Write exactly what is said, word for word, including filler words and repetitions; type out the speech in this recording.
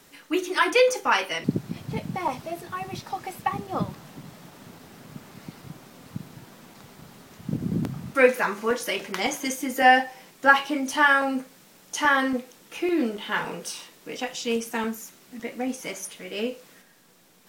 We can identify them. Look, Beth, there's an Irish Cocker Spaniel. For example, just open this. This is a Black and Tan, tan Coon Hound, which actually sounds a bit racist, really.